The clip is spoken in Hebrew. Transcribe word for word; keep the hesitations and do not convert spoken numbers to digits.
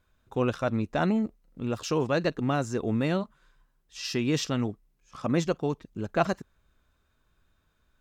כל אחד מאיתנו, לחשוב רגע מה זה אומר שיש לנו חמש דקות לקחת